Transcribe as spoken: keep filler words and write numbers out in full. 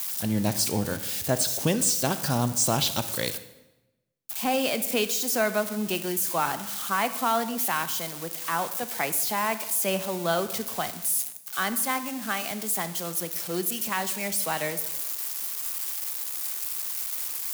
on your next order. That's quince.com slash upgrade. Hey, it's Paige DeSorbo from Giggly Squad. High quality fashion without the price tag. Say hello to Quince. I'm snagging high-end essentials like cozy cashmere sweaters,